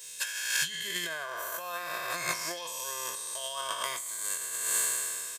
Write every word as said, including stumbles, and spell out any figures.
You can now find Cross on Instagram.